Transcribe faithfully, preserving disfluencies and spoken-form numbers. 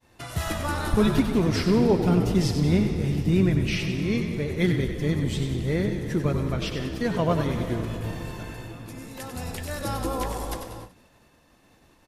Politik duruşu, otantizmi, el değmemişliği ve elbette müziğiyle Küba'nın başkenti Havana'ya gidiyor.